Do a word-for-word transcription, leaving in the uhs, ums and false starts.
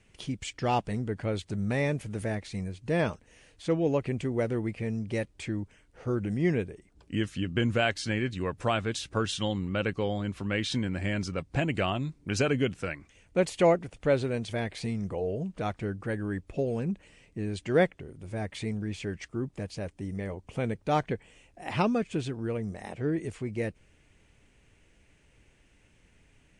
keeps dropping because demand for the vaccine is down. So we'll look into whether we can get to herd immunity. If you've been vaccinated, your private, personal, and medical information in the hands of the Pentagon. Is that a good thing? Let's start with the president's vaccine goal. Doctor Gregory Poland is director of the Vaccine Research Group. That's at the Mayo Clinic. Doctor, how much does it really matter if we get